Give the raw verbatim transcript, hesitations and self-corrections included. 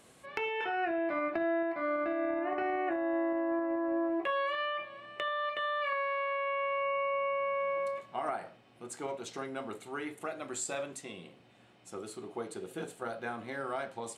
All right, let's go up to string number three, fret number seventeen. So this would equate to the fifth fret down here, right? Plus